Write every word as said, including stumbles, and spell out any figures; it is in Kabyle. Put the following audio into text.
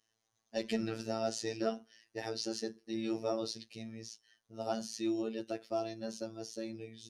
akken nebda asila iḥbes-as Yuba uselkim-is dɣa nsiwel i Ṭakfarinas amasay n ugezdu.